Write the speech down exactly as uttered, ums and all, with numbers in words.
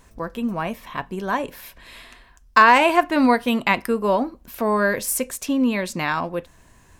working wife, happy life. I have been working at Google for sixteen years now, which